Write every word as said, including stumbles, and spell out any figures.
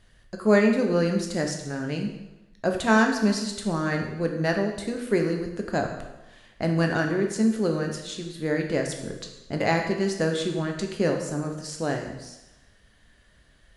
According to William's testimony, of times Missus Twine would meddle too freely with the cup, and when under its influence she was very desperate, and acted as though she wanted to kill some of the slaves.